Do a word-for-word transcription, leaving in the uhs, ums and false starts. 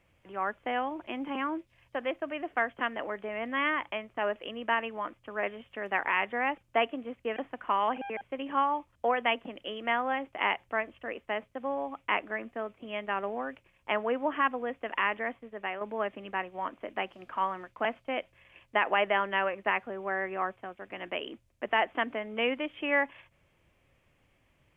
yard sale in town. So this will be the first time that we're doing that, and so if anybody wants to register their address, they can just give us a call here at City Hall, or they can email us at front street festival at greenfield t n dot org, and we will have a list of addresses available. If anybody wants it, they can call and request it. That way they'll know exactly where yard sales are going to be. But that's something new this year.